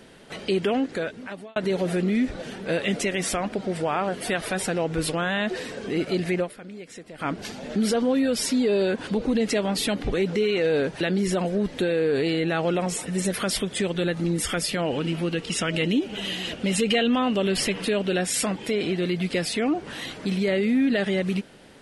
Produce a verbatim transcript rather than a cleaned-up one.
et donc euh, avoir des revenus euh, intéressants pour pouvoir faire face à leurs besoins, et, élever leur famille, et cetera. Nous avons eu aussi euh, beaucoup d'interventions pour aider euh, la mise en route euh, et la relance des infrastructures de l'administration au niveau de Kisangani, mais également dans le secteur de la santé et de l'éducation. Il y a eu la réhabilitation